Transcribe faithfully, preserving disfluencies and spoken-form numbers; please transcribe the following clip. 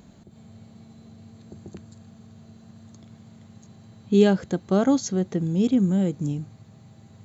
яхта парус в этом мире мы одни